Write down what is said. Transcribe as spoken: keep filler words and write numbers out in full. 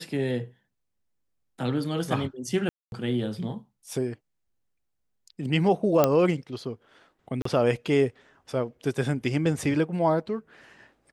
que tal vez no eres tan Ah, invencible como creías, ¿no? sí. El mismo jugador incluso, cuando sabes que, o sea, te, te sentís invencible como Arthur,